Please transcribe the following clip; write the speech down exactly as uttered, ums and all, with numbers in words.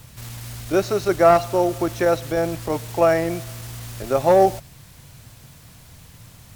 This is the gospel which has been proclaimed in the whole